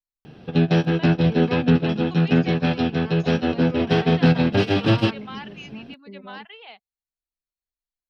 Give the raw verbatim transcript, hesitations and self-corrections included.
मुझे मार रही है, दीदी मुझे मार रही है।